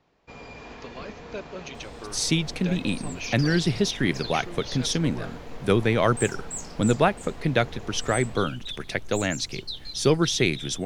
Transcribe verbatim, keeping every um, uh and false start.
Seeds can be eaten, and there is a history of the Blackfoot consuming them, though they are bitter. When the Blackfoot conducted prescribed burns to protect the landscape, silver sage was one